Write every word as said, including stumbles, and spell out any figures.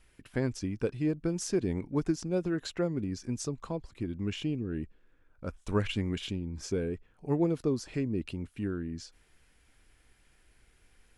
He'd fancied that he had been sitting with his nether extremities in some complicated machinery, a threshing machine, say, or one of those haymaking furies.